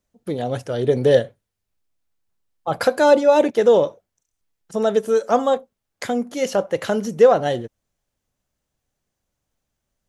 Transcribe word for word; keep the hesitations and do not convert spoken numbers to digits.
トップにあの人はいるんで、まあ、関わりはあるけど、そんな別、あんま関係者って感じではないです。